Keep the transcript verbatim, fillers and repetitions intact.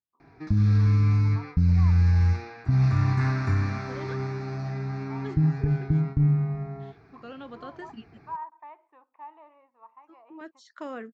مكرونة بطاطس جدا. بقى فاتس وكالوريز وحاجة too ايه much carb.